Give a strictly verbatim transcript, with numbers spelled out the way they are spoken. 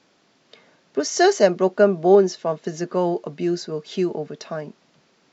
bruises and broken bones from physical abuse will heal over time